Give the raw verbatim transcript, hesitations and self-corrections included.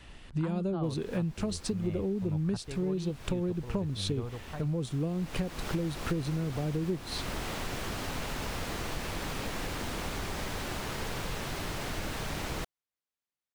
The other was entrusted with all the mysteries of Tory diplomacy and was long kept close prisoner by the Whigs.